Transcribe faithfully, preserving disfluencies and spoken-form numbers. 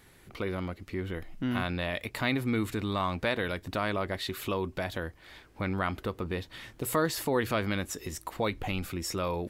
played on my computer, mm. and uh, it kind of moved it along better. Like the dialogue actually flowed better when ramped up a bit. The first forty-five minutes is quite painfully slow